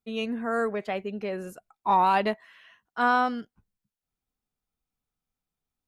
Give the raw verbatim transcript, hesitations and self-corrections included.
being her, which I think is odd. Um,